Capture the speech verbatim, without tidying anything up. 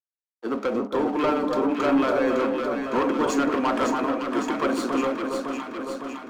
ఏదో పెద్ద తోపులాగా తురుంకాన్ లాగా ఏదో నోటికి వచ్చినట్టు మాట్లాడుతున్నాం పరిస్థితుల్లో